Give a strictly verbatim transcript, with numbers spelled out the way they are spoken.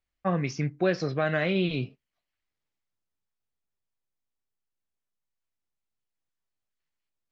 Oh, mis impuestos van ahí.